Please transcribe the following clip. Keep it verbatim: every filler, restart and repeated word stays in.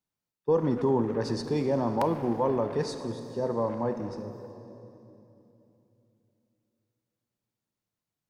Tormituul räsis kõige enam Albu valla keskust Järva-Madise.